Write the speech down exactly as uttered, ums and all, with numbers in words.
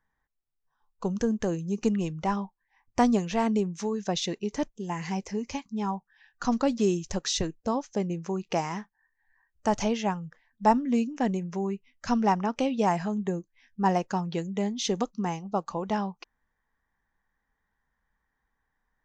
Cũng tương tự như kinh nghiệm đau, ta nhận ra niềm vui và sự yêu thích là hai thứ khác nhau, không có gì thật sự tốt về niềm vui cả. Ta thấy rằng bám luyến vào niềm vui không làm nó kéo dài hơn được, mà lại còn dẫn đến sự bất mãn và khổ đau.